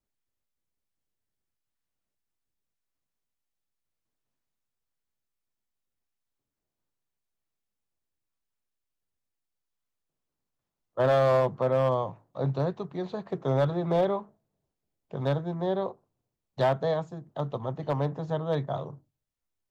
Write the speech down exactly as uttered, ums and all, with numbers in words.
Pero, pero, entonces tú piensas que tener dinero, tener dinero ya te hace automáticamente ser delgado.